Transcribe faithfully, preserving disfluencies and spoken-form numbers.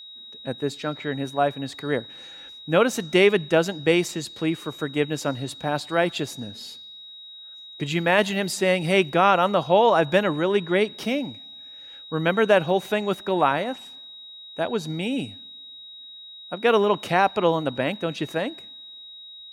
at this juncture in his life and his career. Notice that David doesn't base his plea for forgiveness on his past righteousness. Could you imagine him saying, hey, God, on the whole, I've been a really great king. Remember that whole thing with Goliath? That was me. I've got a little capital in the bank, don't you think?